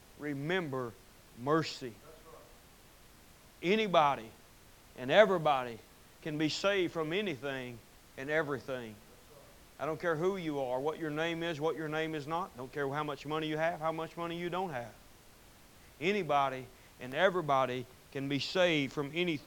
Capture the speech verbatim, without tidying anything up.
remember mercy. Anybody and everybody can be saved from anything and everything. I don't care who you are, what your name is, what your name is not. Don't care how much money you have, how much money you don't have. Anybody and everybody can be saved from any